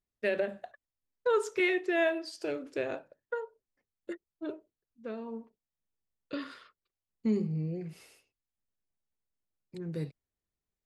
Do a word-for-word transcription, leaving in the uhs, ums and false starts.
Ja, ne? Das geht, ja, das stimmt, ja. Genau. Mhm. In Berlin.